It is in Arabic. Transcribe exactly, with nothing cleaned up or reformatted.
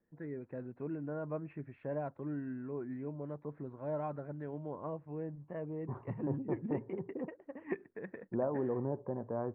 انت كانت بتقول ان انا بمشي في الشارع طول الو- اليوم وانا طفل صغير اقعد اغني قوم اقف وانت بتكلمني. لا، والاغنيه التانيه بتاعت